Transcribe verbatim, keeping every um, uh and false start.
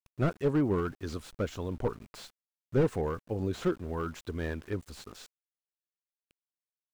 Not every word is of special importance. Therefore, only certain words demand emphasis.